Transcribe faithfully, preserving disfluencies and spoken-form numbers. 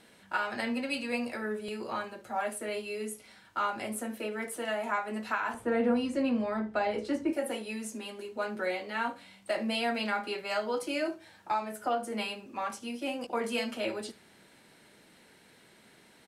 Um, and I'm going to be doing a review on the products that I use um, and some favorites that I have in the past that I don't use anymore, but it's just because I use mainly one brand now that may or may not be available to you. Um, it's called Danae Montague King, or D M K, which is